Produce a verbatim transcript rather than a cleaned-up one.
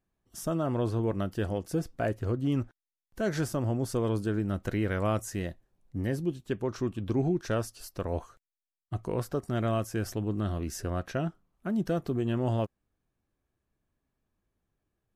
sa nám rozhovor natiahol cez päť hodín, takže som ho musel rozdeliť na tri relácie. Dnes budete počuť druhú časť z troch. Ako ostatné relácie Slobodného vysielača, ani táto by nemohla